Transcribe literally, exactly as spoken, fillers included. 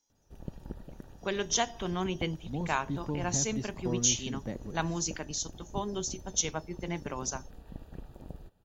Quell'oggetto non identificato era sempre più vicino, la musica di sottofondo si faceva più tenebrosa.